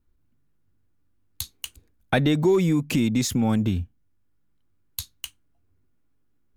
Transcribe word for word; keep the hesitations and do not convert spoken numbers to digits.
I dey go U K dis Monday.